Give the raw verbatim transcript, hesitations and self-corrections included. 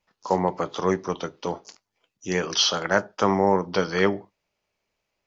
com a patró i protector, i el sagrat temor de Déu.